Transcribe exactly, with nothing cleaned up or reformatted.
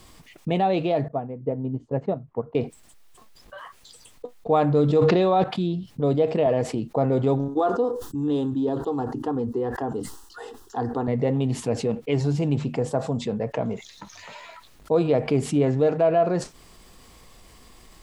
Me navegué al panel de administración. ¿Por qué? Cuando yo creo aquí, lo voy a crear así. Cuando yo guardo, me envía automáticamente acá, miren, al panel de administración. Eso significa esta función de acá, miren. Oiga, que si es verdad la respuesta,